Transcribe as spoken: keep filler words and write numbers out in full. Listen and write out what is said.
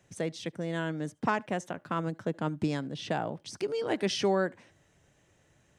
website, strictly anonymous podcast dot com, and click on Be on the Show. Just give me like a short